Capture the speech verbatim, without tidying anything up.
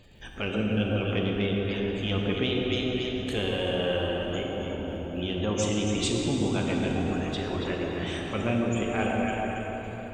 Perdona que li ve aquí al P P, que li deu ser difícil convocar aquesta conferència, per tant, no sé, ara